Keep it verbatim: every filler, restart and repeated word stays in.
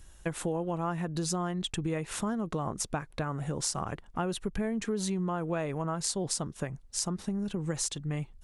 Therefore, what I had designed to be a final glance back down the hillside, I was preparing to resume my way when I saw something, something that arrested me.